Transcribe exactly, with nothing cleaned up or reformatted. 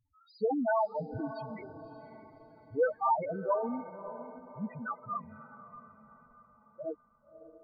So now listen to me. Where I am going, you cannot come.